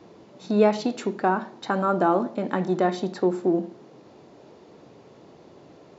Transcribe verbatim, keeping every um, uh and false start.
Hiyashi Chuka, Chana Dal and Agedashi Dofu